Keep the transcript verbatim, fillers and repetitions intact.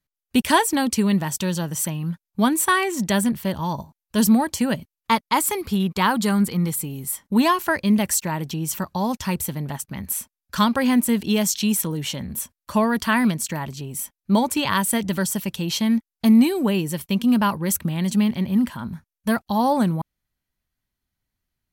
Because no two investors are the same, one size doesn't fit all. There's more to it. At S and P Dow Jones Indices, we offer index strategies for all types of investments, comprehensive E S G solutions, core retirement strategies, multi-asset diversification, and new ways of thinking about risk management and income. They're all in one.